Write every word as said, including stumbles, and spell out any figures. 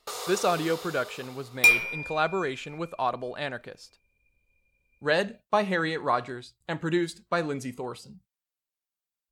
This audio production was made in collaboration with Audible Anarchist. Read by Harriet Rogers and produced by Lindsay Thorson.